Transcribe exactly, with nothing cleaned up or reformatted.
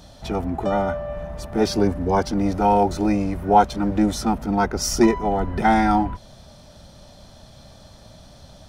Of them cry, especially watching these dogs leave, watching them do something like a sit or a down.